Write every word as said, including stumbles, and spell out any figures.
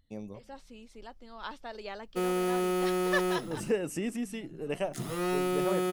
Esa sí, sí la tengo, hasta ya la quiero ver ahorita. Sí, sí, sí, deja, déjame